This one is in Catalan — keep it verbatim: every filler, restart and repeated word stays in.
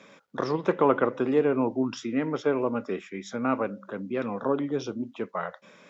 Resulta que la cartellera en alguns cinemes era la mateixa i s'anaven canviant els rotlles a mitja part.